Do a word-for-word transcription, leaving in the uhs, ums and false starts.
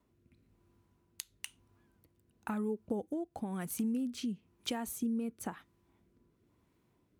àròpọ̀ oókan àti méjì já sí mẹ́ta.